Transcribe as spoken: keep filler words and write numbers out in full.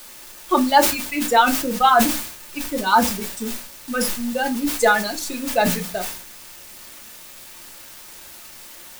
ਹਮਲਾ ਕੀਤੇ ਜਾਣ ਤੋਂ ਬਾਅਦ ਇੱਕ ਰਾਜ ਵਿੱਚੋਂ ਮਜ਼ਦੂਰਾਂ ਨੇ ਜਾਣਾ ਸ਼ੁਰੂ ਕਰ ਦਿੱਤਾ।